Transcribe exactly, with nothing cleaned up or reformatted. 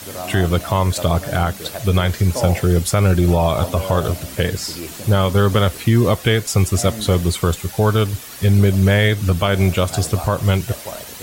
of the Comstock Act, the nineteenth century obscenity law, at the heart of the case. Now, there have been a few updates since this episode was first recorded. In mid-May, the Biden Justice Department